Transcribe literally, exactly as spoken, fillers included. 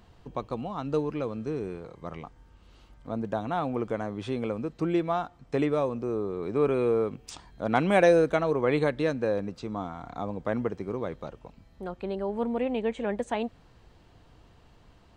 பக்கமும் அந்த ஊரில் வந்து வரலாம். வந்துட்டாங்கன்னா அவங்களுக்கான விஷயங்களை வந்து துல்லியமாக தெளிவாக வந்து இது ஒரு நன்மை அடைவதற்கான ஒரு வழிகாட்டியை அந்த நிச்சயமாக அவங்க பயன்படுத்திக்கிற வாய்ப்பாக இருக்கும். ஓகே, நீங்கள் ஒவ்வொரு முறையும் நிகழ்ச்சியில் வந்துட்டு சைன்